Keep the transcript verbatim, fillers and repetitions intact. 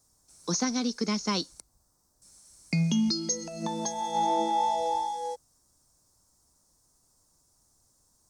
お下がりください。